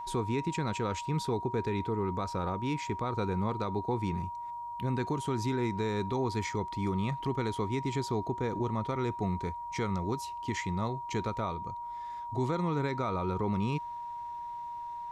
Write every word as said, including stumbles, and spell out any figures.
sovietice în același timp să ocupe teritoriul Basarabiei și partea de nord a Bucovinei. În decursul zilei de douăzeci și opt iunie, trupele sovietice se ocupe următoarele puncte: Cernăuți, Chișinău, Cetatea Albă. Guvernul regal al României